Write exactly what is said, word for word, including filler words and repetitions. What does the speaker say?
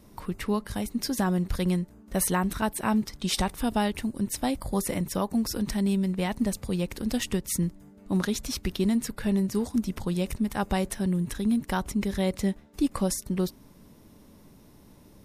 Kulturkreisen zusammenbringen. Das Landratsamt, die Stadtverwaltung und zwei große Entsorgungsunternehmen werden das Projekt unterstützen. Um richtig beginnen zu können, suchen die Projektmitarbeiter nun dringend Gartengeräte, die kostenlos